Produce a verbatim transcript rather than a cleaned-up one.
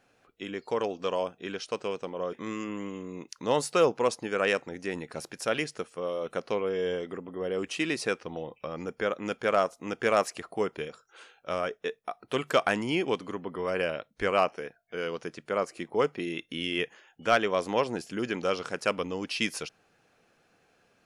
или Coral Draw, или что-то в этом роде. М-м- но он стоил просто невероятных денег, а специалистов, э, которые, грубо говоря, учились этому э, на, пир- на, пират- на пиратских копиях, э, э, только они, вот, грубо говоря, пираты, э, вот эти пиратские копии, и дали возможность людям даже хотя бы научиться.